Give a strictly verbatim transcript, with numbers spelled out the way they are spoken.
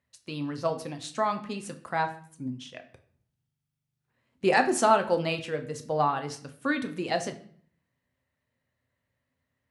theme results in a strong piece of craftsmanship. The episodical nature of this ballade is the fruit of the essence